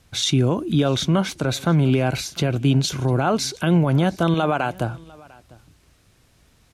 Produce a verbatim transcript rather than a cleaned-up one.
I els nostres familiars jardins rurals han guanyat en la barata.